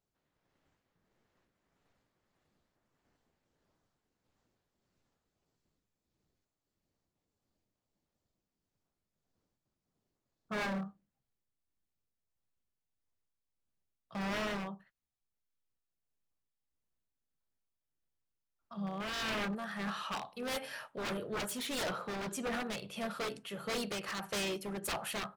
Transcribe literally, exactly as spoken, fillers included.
嗯，哦哦，那还好，因为我我其实也喝，我基本上每天喝只喝一杯咖啡，就是早上，